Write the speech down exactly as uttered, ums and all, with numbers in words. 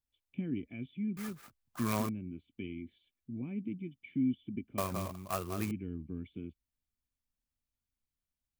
Harry, as you've grown in the space, why did you choose to become um, a leader versus